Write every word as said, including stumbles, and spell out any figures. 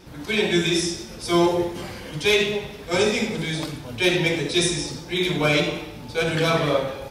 We couldn't do this, so we tried, the only thing we could do is we tried to make the chassis really wide so that we have a